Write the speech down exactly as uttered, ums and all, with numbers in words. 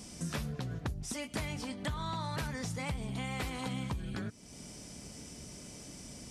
See things you don't understand.